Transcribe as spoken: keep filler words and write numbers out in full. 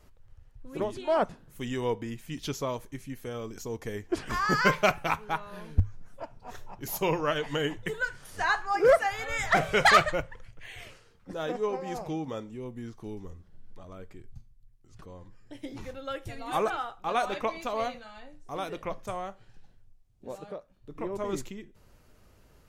That's mad. For U O B, future self, if you fail, it's okay. It's alright, mate. You look sad while you're saying it. Nah, U O B is cool, man. U O B is cool, man. I like it. It's calm. You're gonna like it. I, li- I like the clock tower. Nice. I like the clock tower. What the clock? The clock tower is cute.